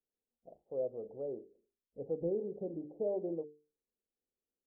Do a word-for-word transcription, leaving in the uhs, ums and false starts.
uh, forever great. If a baby can be killed in the